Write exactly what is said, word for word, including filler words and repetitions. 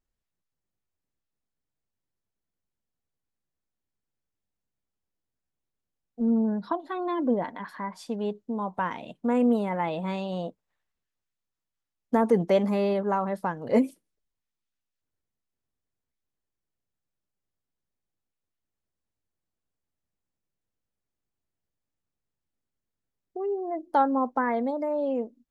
อืมค่อนข้างน่าเบื่อนะคะชีวิตมปลายไม่มีอะไรให้น่าตื่นเต้นให้เล่าให้ฟังเลย อุ้ยตอนมปลายไม่ได้